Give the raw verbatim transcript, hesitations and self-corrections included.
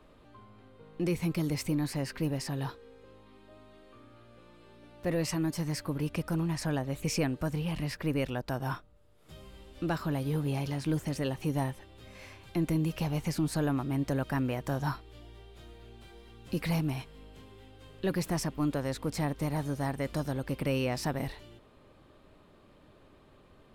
Dicen que el destino se escribe solo. Pero esa noche descubrí que con una sola decisión podría reescribirlo todo. Bajo la lluvia y las luces de la ciudad, entendí que a veces un solo momento lo cambia todo. Y créeme, lo que estás a punto de escuchar te hará dudar de todo lo que creías saber.